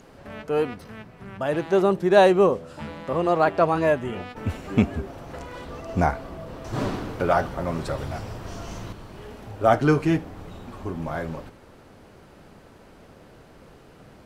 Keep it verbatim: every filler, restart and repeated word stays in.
তো বাইরেতে যখন ফিরে আইব তখন ওর রাগটা ভাঙাইয়া দিই। না, রাগ ভাঙানো যাবে না। রাগলে ওকে ওর মায়ের মতো।